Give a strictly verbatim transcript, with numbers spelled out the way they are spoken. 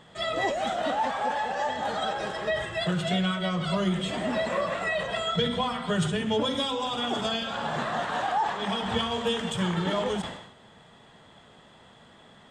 Christine, I gotta preach. Be quiet, Christine, but we got a lot out of that. We hope y'all did too. We always